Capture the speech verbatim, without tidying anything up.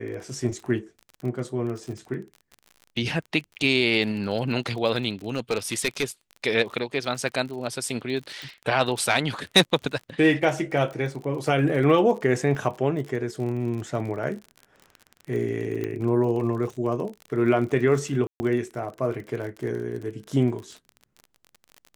eh, Assassin's Creed. ¿Nunca has jugado en Assassin's Creed? Fíjate que no, nunca he jugado ninguno, pero sí sé que, es, que creo que van sacando un Assassin's Creed cada dos años, creo, ¿verdad? Sí, casi cada tres o cuatro. O sea, el, el nuevo, que es en Japón y que eres un samurái, eh, no lo, no lo he jugado, pero el anterior sí lo jugué y estaba padre, que era el que de, de vikingos.